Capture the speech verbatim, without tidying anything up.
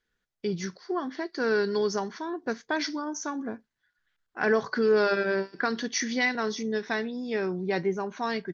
Et du coup, en fait, euh, nos enfants peuvent pas jouer ensemble. Alors que euh, quand tu viens dans une famille euh, où il y a des enfants et que